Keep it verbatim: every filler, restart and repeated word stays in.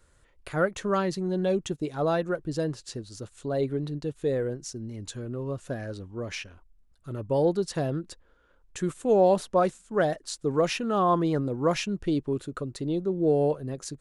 characterising the note of the Allied representatives as a flagrant interference in the internal affairs of Russia, and a bold attempt to force by threats the Russian army and the Russian people to continue the war and execute